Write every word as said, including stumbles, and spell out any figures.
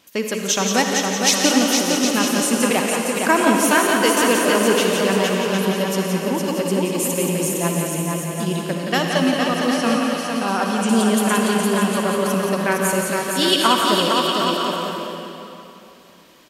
Столица Душанбе, четырнадцатого-пятнадцатого сентября. В канун саммита эксперты рабочей региональной консультативной группы поделились своими взглядами и рекомендациями по вопросам объединения стран, по вопросам интеграции. И авторы, авторы